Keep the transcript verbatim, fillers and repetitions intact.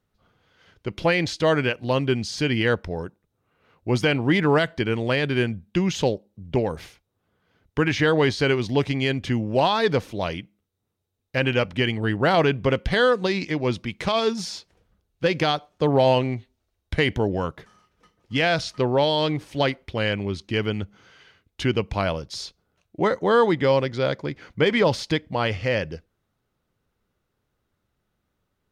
The plane started at London City Airport, was then redirected and landed in Dusseldorf. British Airways said it was looking into why the flight ended up getting rerouted, but apparently it was because they got the wrong paperwork. Yes, the wrong flight plan was given to the pilots. Where, where are we going exactly? Maybe I'll stick my head